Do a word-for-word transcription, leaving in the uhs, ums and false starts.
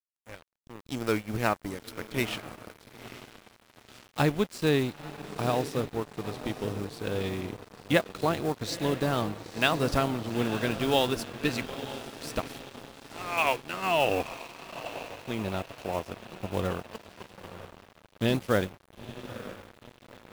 even though you have the expectation of it. I would say, I also have worked with those people who say, yep, client work has slowed down. Now the time when we're going to do all this busy stuff. Oh, no. Cleaning out the closet or whatever. And Freddie.